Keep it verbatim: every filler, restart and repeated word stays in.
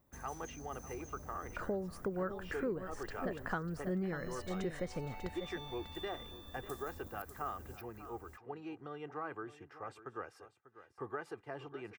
how much you want to pay for car insurance. Calls the work truest that comes the nearest to fitting it. Get your quote today at Progressive dot com to join the over twenty-eight million drivers who trust Progressive. Progressive Casualty Insurance.